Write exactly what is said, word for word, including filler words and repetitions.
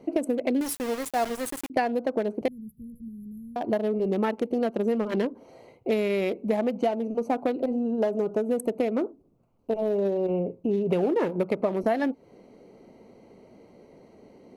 Entonces, el insumo que estábamos necesitando, ¿te acuerdas que teníamos la reunión de marketing la otra semana? Eh, déjame, ya mismo saco el, el, las notas de este tema eh, y de una, lo que podamos adelantar.